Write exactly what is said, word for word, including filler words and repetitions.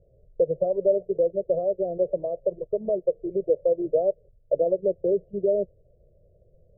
एहतसाब अदालत के जज ने कहा कि आइंदा समाअत पर मुकम्मल तफसीली दस्तावेजात अदालत में पेश की जाए